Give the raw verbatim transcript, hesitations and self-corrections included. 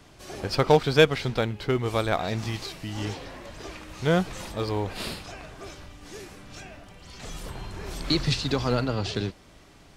Jetzt verkauft er selber schon deine Türme, weil er einsieht, wie... Ne? Also... Episch die doch an anderer Stelle.